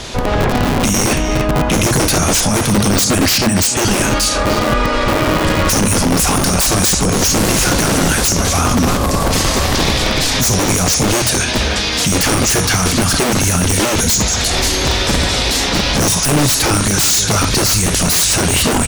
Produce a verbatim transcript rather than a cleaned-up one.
die die Götter erfreut und uns Menschen inspiriert. Von ihrem Vaters Weißwolf in die Vergangenheit zu bewahren. So wie Aphrodite, die Tag für Tag nach dem Ideal der Liebe sucht. Doch eines Tages wagte sie etwas völlig Neues.